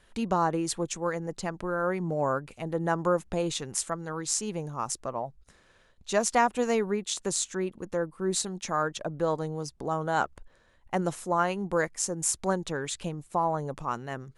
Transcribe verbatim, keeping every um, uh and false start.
fifty bodies which were in the temporary morgue and a number of patients from the receiving hospital. Just after they reached the street with their gruesome charge, a building was blown up, and the flying bricks and splinters came falling upon them.